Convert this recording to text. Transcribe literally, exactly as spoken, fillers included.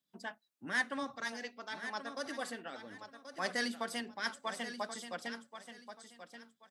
माटोमा प्राङ्गारिक पदार्थ मात्र कति पर्सेन्ट रहेको हुन्छ पैंतालीस पर्सेन्ट पाँच पर्सेन्ट पच्चीस पर्सेन्ट पच्चीस पर्सेन्ट